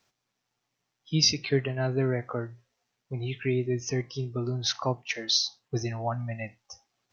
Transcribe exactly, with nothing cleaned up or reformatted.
He secured another record when he created thirteen balloon sculptures within one minute.